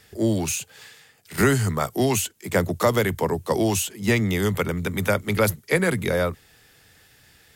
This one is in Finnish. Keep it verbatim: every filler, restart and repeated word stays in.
uusi ryhmä, uusi ikään kuin kaveriporukka, uusi jengi ympärille, mitä, mitä, minkälaista energiaa ja